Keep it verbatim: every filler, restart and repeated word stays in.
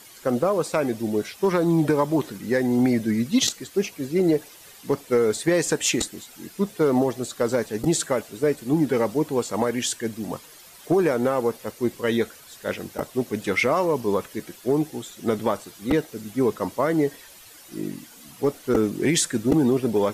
скандала сами думают, что же они не доработали. Я не имею в виду юридической, с точки зрения вот, связи с общественностью. И тут можно сказать, одни скажут, вы знаете, ну не доработала сама Рижская дума. Коли она вот такой проект, скажем так, ну поддержала, был открытый конкурс на двадцать лет, победила компания. И вот Рижской думе нужно было